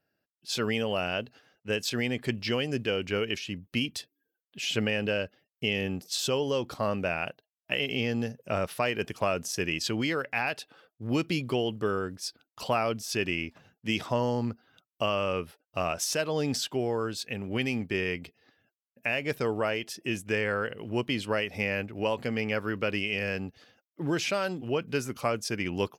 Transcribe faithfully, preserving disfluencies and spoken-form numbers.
Serena Ladd that Serena could join the dojo if she beat Shamanda in solo combat in a fight at the Cloud City. So we are at Whoopi Goldberg's Cloud City, the home of uh, settling scores and winning big. Agatha Wright is there, Whoopi's right hand, welcoming everybody in. Rashawn, what does the Cloud City look